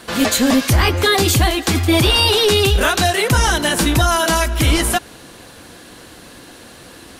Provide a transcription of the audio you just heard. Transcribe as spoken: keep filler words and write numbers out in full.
ये छुरका काली शर्ट तेरी